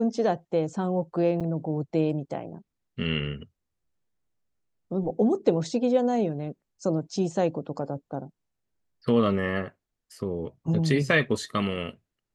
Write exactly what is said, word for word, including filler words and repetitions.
うんちだってさんおくえんの豪邸みたいな。うん。でも思っても不思議じゃないよね。その小さい子とかだったら。そうだね。そう。うん、小さい子しかも、